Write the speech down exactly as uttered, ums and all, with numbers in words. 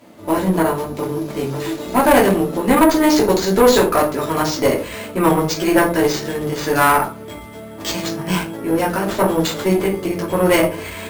終わるんだろうと思っています。我が家でもこう年末年始今年どうしようかっていう話で今持ちきりだったりするんですが、季節もねようやく暑さも落ち着いてっていうところで